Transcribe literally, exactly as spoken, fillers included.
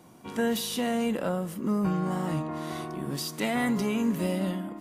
The shade of moonlight, you were standing there